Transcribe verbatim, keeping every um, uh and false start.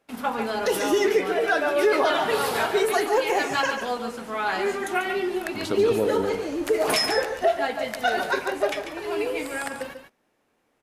Probably let him know. You could get him too. He's like, what the heck? Not to blow the surprise. We were trying and we didn't. He's still in. I did too. When he came around with the